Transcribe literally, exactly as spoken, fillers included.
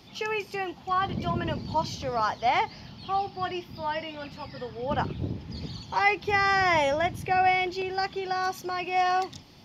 Chewy's doing quite a dominant posture right there. Whole body floating on top of the water. Okay, let's go, Angie. Lucky last, my girl.